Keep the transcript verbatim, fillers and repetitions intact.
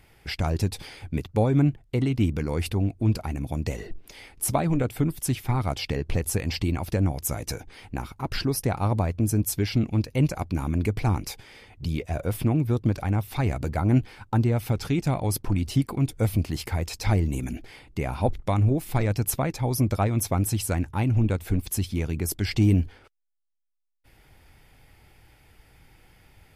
Gestaltet mit Bäumen, L E D-Beleuchtung und einem Rondell. zweihundertfünfzig Fahrradstellplätze entstehen auf der Nordseite. Nach Abschluss der Arbeiten sind Zwischen- und Endabnahmen geplant. Die Eröffnung wird mit einer Feier begangen, an der Vertreter aus Politik und Öffentlichkeit teilnehmen. Der Hauptbahnhof feierte zweitausenddreiundzwanzig sein hundertfünfzigjähriges Bestehen.